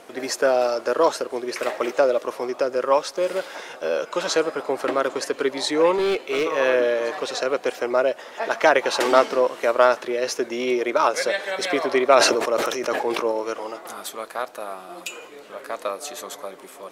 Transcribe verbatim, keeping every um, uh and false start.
Dal punto di vista del roster, dal punto di vista della qualità, della profondità del roster, eh, cosa serve per confermare queste previsioni e eh, cosa serve per fermare la carica, se non altro che avrà a Trieste, di rivalsa, di spirito di rivalsa dopo la partita contro Verona? Ah, sulla carta, sulla carta ci sono squadre più forti.